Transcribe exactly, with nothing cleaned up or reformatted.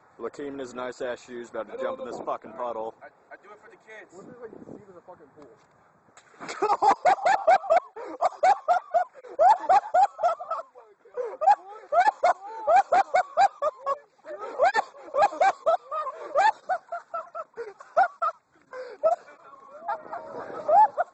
Lakeem in his nice ass shoes about to jump in this fucking puddle. I, I do it for the kids. What is it like you see in the fucking pool?